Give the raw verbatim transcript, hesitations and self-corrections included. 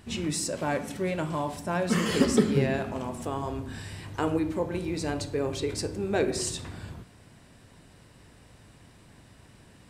produce about three and a half thousand pigs a year on our farm, and we probably use antibiotics at the most